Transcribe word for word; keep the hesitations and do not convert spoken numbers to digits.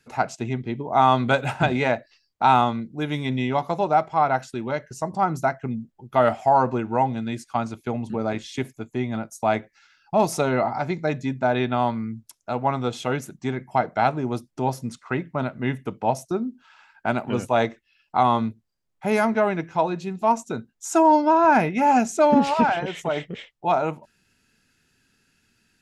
attached to him, people. Um, but uh, yeah, um, living in New York, I thought that part actually worked, because sometimes that can go horribly wrong in these kinds of films where they shift the thing and it's like, oh, so I think they did that in um uh, one of the shows that did it quite badly was Dawson's Creek, when it moved to Boston, and it was yeah. like, um, hey, I'm going to college in Boston. So am I. Yeah, so am I. It's like, what?